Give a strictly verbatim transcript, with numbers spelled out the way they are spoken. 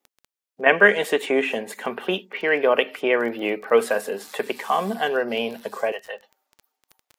Member institutions complete periodic peer review processes to become and remain accredited.